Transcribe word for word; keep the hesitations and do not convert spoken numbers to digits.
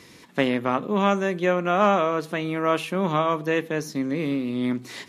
Vayevaluha legionos, vayirashuha avdei fesilim,